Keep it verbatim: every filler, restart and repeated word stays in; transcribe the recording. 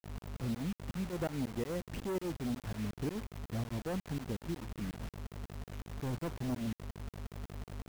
그는 상대방에게 피해를 주는 잘못을 여러 번 한 적이 있습니다. 그래서 그는